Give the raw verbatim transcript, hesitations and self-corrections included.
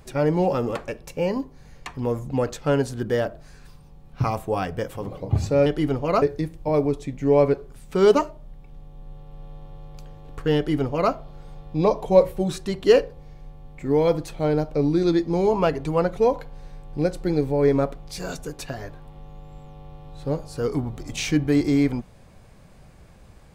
toning more. I'm at ten, and my, my toners at about halfway, about five o'clock. So even hotter. If I was to drive it further, preamp even hotter, not quite full stick yet, drive the tone up a little bit more, make it to one o'clock, and let's bring the volume up just a tad. So, so it, will, it should be even.